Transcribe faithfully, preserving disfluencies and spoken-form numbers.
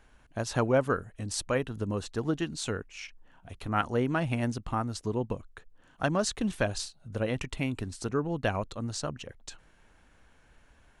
As, however, in spite of the most diligent search, I cannot lay my hands upon this little book, I must confess that I entertain considerable doubt on the subject.